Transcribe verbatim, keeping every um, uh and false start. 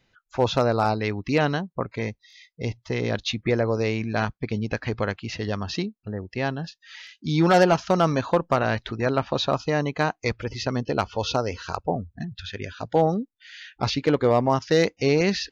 fosa de la Aleutiana, porque este archipiélago de islas pequeñitas que hay por aquí se llama así, Aleutianas. Y una de las zonas mejor para estudiar la fosa oceánica es precisamente la fosa de Japón, ¿eh? Esto sería Japón. Así que lo que vamos a hacer es